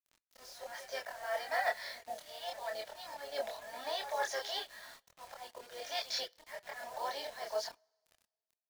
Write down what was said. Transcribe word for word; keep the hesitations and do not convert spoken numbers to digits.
स्वास्थ्यका बारेमा के भने पनि मैले भन्नै पर्छ कि तपाईको पेटले ठिकठाक काम गरिरहेको छ।